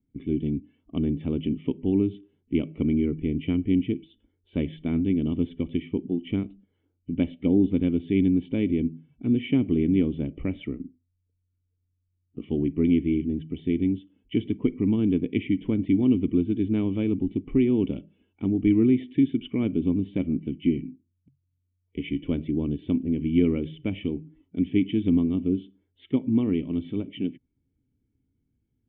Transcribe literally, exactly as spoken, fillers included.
including unintelligent footballers, the upcoming European Championships, safe standing and other Scottish football chat, the best goals they'd ever seen in the stadium, and the Chablis in the Auxerre press room. Before we bring you the evening's proceedings, just a quick reminder that issue twenty-one of the Blizzard is now available to pre-order and will be released to subscribers on the seventh of June. Issue twenty-one is something of a Euros special and features, among others, Scott Murray on a selection of